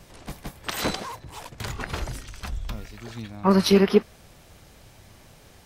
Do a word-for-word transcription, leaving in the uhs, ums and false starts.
Alta tiro aqui.